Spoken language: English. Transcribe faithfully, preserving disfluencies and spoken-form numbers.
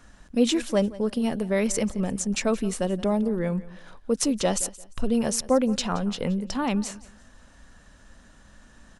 Major Flint, looking at the various implements and trophies that adorn the room, would suggest putting a sporting challenge in the Times.